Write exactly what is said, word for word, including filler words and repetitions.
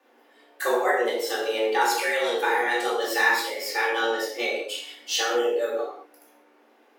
Coordinates of the industrial environmental disasters found on this page, shown in Google.